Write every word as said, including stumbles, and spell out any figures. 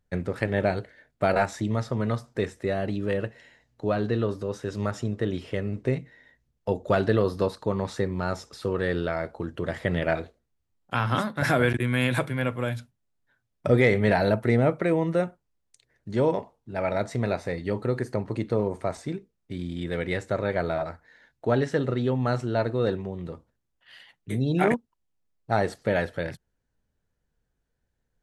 general para así más o menos testear y ver cuál de los dos es más inteligente o cuál de los dos conoce más sobre la cultura general. Ajá, a ver, dime la primera por ahí. Ok, mira, la primera pregunta, yo la verdad sí me la sé. Yo creo que está un poquito fácil y debería estar regalada. ¿Cuál es el río más largo del mundo? Eh, a ver, ¿Nilo? Ah, espera, espera.